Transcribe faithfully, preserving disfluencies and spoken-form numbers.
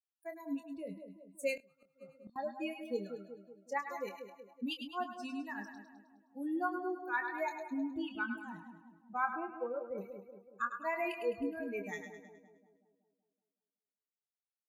ᱠᱟᱱᱟ ᱢᱤᱫᱴᱟᱝ ᱥᱮ ᱵᱷᱟᱨᱚᱛᱤᱭᱚ ᱠᱷᱮᱞᱳᱰ ᱡᱟᱦᱟᱸᱨᱮ ᱢᱤᱫ ᱦᱚᱲ ᱡᱤᱢᱱᱟᱥᱴ ᱩᱞᱞᱚᱢᱵᱚ ᱠᱟᱴ ᱨᱮᱭᱟᱜ ᱠᱷᱩᱱᱴᱤ ᱵᱟᱝᱠᱷᱟᱱ ᱵᱟᱵᱮᱨ ᱯᱚᱨᱚᱵᱽ ᱨᱮ ᱟᱠᱷᱲᱟ ᱨᱮᱭ ᱚᱵᱷᱤᱱᱚᱭ ᱞᱮᱫᱟᱭ।